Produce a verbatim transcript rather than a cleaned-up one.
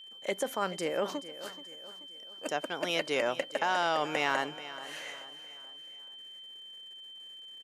It's a fun do. Definitely a do. Oh, man.